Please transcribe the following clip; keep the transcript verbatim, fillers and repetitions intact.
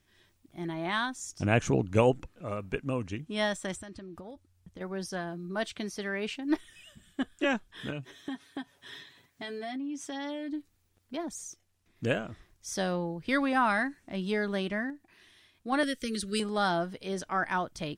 And I asked... An actual gulp uh, Bitmoji. Yes, I sent him gulp. There was uh, much consideration. yeah, yeah. And then he said yes. Yeah. So here we are, a year later. One of the things we love is our outtake.